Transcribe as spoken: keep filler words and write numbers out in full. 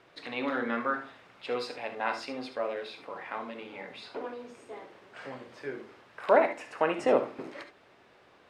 Can anyone remember? Joseph had not seen his brothers for how many years? twenty-seven. twenty-two. Correct, twenty-two.